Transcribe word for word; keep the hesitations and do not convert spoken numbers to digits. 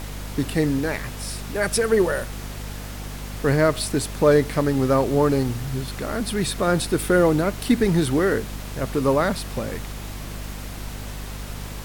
became gnats. Gnats everywhere. Perhaps this plague coming without warning is God's response to Pharaoh not keeping his word after the last plague.